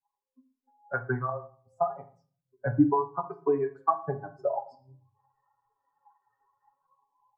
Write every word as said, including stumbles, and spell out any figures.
as they are science, and people are purposely expressing themselves.